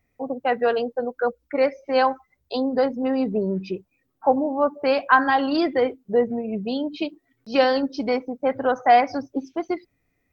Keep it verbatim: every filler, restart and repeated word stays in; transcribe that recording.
com que a violência no campo cresceu em dois mil e vinte. Como você analisa dois mil e vinte diante desses retrocessos, especificamente